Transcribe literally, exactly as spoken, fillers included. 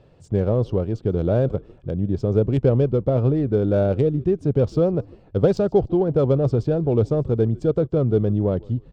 itinérance ou à risque de l'être. La Nuit des sans-abri permet de parler de la réalité de ces personnes. Vincent Courteau, intervenant social pour le Centre d'amitié autochtone de Maniwaki,